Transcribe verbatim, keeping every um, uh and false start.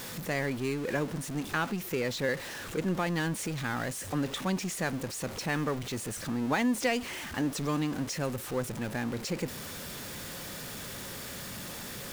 There You. It opens in the Abbey Theatre, written by Nancy Harris, on the twenty-seventh of September, which is this coming Wednesday, and it's running until the fourth of November. Ticket